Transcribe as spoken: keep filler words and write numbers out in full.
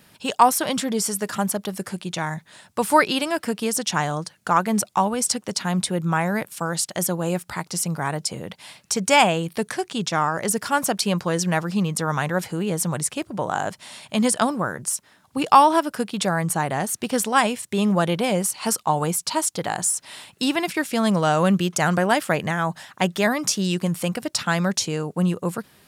He also introduces the concept of the cookie jar. Before eating a cookie as a child, Goggins always took the time to admire it first as a way of practicing gratitude. Today, the cookie jar is a concept he employs whenever he needs a reminder of who he is and what he's capable of. In his own words, we all have a cookie jar inside us because life, being what it is, has always tested us. Even if you're feeling low and beat down by life right now, I guarantee you can think of a time or two when you over...